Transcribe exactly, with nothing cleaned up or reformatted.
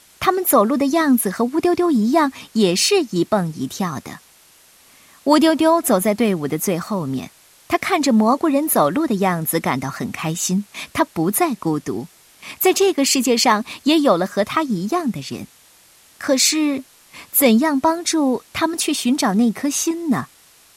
他们走路的样子和乌丢丢一样，也是一蹦一跳的。乌丢丢走在队伍的最后面，他看着蘑菇人走路的样子感到很开心，他不再孤独，在这个世界上也有了和他一样的人。可是怎样帮助他们去寻找那颗心呢？